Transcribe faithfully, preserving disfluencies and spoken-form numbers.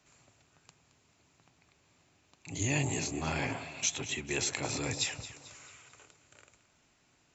Я не знаю, что тебе сказать.